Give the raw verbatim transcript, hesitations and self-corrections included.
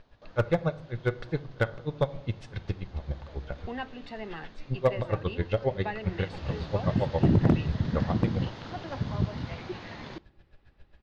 Как потом и сертификат получать. Una plucha de maig i tres d'abril valen més que els vots.